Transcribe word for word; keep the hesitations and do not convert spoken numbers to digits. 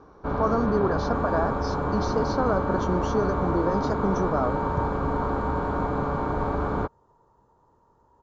Poden viure separats i cessa la presumpció de convivència conjugal.